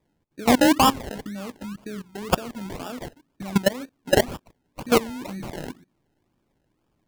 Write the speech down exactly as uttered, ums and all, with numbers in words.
Europa ordnet om til Buddha Central, Nordvest, Vest, Syd og Nord.